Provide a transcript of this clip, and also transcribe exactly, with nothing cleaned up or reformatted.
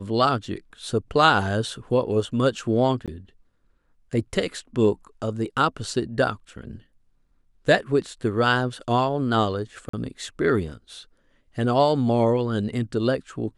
Logic supplies what was much wanted, a textbook of the opposite doctrine, that which derives all knowledge from experience and all moral and intellectual